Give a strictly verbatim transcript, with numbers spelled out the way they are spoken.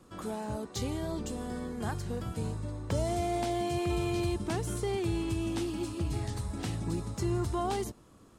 Crowd children at her feet, they perceive with two boys